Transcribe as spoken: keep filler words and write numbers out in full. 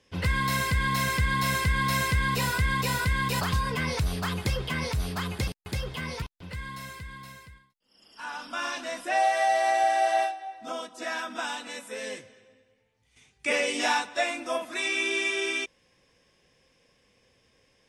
Que ya tengo frío.